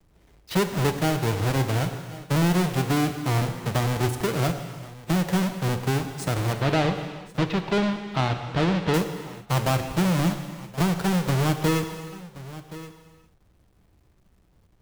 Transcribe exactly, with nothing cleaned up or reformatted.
ᱪᱮᱫ ᱞᱮᱠᱟ ᱵᱮᱣᱦᱟᱨᱮᱫᱟ ᱩᱱᱤᱨᱮ ᱡᱩᱫᱤ ᱟᱢ ᱵᱟᱢ ᱨᱟᱹᱥᱠᱟᱹᱜᱼᱟ ᱮᱱᱠᱷᱟᱱ ᱩᱱᱠᱩ ᱥᱟᱨᱦᱟᱣ ᱵᱟᱰᱟᱭ ᱦᱚᱪᱚ ᱠᱚᱢ ᱟᱨ ᱛᱟᱭᱚᱢ ᱛᱮ ᱟᱵᱟᱨ ᱯᱷᱳᱱ ᱢᱮ, ᱵᱟᱝᱠᱷᱟᱱ ᱫᱚᱦᱲᱟᱛᱮ